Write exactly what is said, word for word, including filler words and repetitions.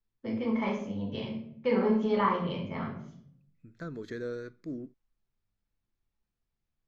会更开心一点，更容易接纳一点这样子。嗯但我觉得不